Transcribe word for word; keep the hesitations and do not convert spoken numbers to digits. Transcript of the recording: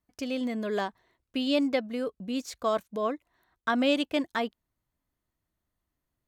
സിയാറ്റിലിൽ നിന്നുള്ള P N W beach korfball, American I